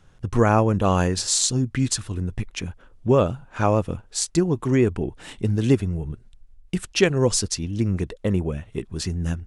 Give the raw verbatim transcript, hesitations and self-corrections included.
The brow and eyes, so beautiful in the picture, were, however, still agreeable in the living woman. If generosity lingered anywhere, it was in them.